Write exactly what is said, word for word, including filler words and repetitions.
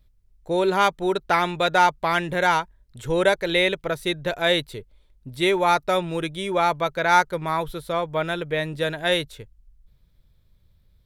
कोल्हापुर ताम्बदा पांढरा झोरक लेल प्रसिद्ध अछि, जे वा तऽ मुर्गी वा बकराक मासुसँ बनल व्यञ्जन अछि।